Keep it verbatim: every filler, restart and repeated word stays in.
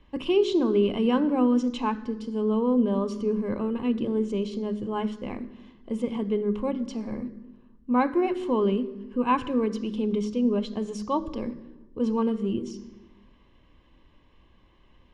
Occasionally, a young girl was attracted to the Lowell Mills through her own idealization of the life there, as it had been reported to her. Margaret Foley, who afterwards became distinguished as a sculptor, was one of these.